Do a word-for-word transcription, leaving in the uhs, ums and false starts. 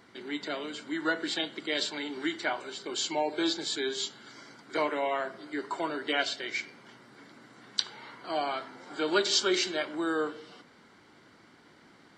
Retailers, we represent the gasoline retailers, those small businesses that are your corner gas station. Uh, the legislation that we're